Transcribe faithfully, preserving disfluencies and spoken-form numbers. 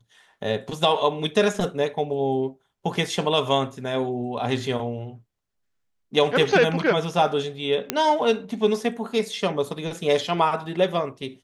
É, por sinal, é muito interessante, né? Como. Porque se chama Levante, né? O, a região. E é um Eu não termo que sei não é por muito quê. mais usado hoje em dia. Não, eu, tipo, eu não sei por que se chama, eu só digo assim, é chamado de Levante.